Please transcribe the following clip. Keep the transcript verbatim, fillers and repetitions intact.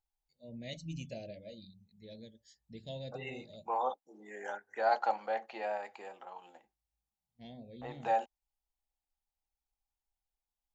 Match भी जीता आ रहा है भाई। दे- अगर देखा होगा तो भाई अ, बहुत सही है यार, क्या कमबैक किया है केएल राहुल ने। हाँ वही भाई ना। दिल्ली